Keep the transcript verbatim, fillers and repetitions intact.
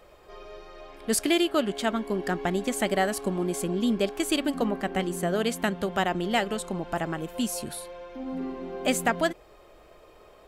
Los clérigos luchaban con campanillas sagradas comunes en Lindell que sirven como catalizadores tanto para milagros como para maleficios. Esta puede